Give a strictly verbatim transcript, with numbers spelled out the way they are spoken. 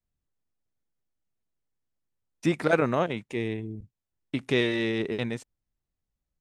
Sí, claro, ¿no? Y que, y que en